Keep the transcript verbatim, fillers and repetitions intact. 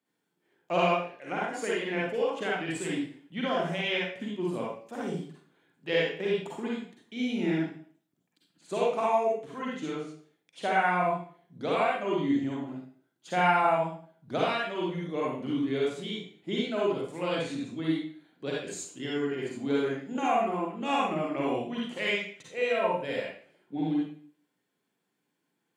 Uh, like I say, in that fourth chapter, they say, you don't have people of faith that they creeped in, so-called preachers, child, God know you human, child, God know you gonna do this. He he know the flesh is weak, but the spirit is willing. No, no, no, no, no. We can't tell that when we